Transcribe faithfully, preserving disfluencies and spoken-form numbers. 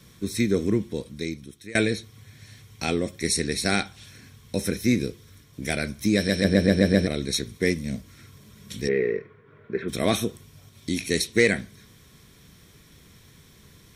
reducido grupo de industriales a los que se les ha ofrecido garantías para el desempeño de, de su trabajo y que esperan